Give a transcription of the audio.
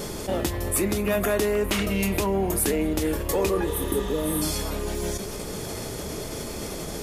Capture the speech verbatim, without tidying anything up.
Zininganga de vidi vont saigner. Oh non,